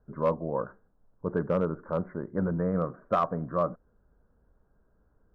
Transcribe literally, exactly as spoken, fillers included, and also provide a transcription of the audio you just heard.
the drug war, what they've done to this country in the name of stopping drugs.